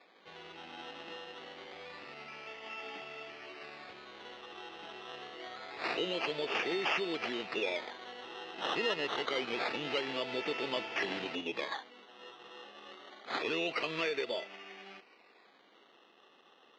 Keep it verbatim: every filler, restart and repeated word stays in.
そもそも星照獣とは空の世界の存在が元となっているものだ。それを考えれば